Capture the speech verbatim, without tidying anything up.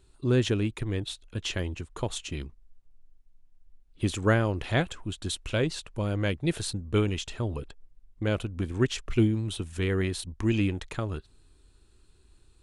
leisurely commenced a change of costume. His round hat was displaced by a magnificent burnished helmet, mounted with rich plumes of various brilliant colours.